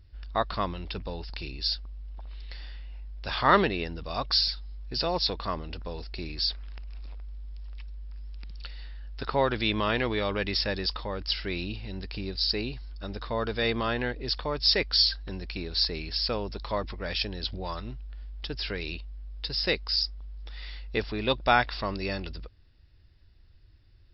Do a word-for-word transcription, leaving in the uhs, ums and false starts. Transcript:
are common to both keys. The harmony in the box is also common to both keys. The chord of E minor, we already said, is chord three in the key of C, and the chord of A minor is chord six in the key of C, so the chord progression is one to three to six. If we look back from the end of the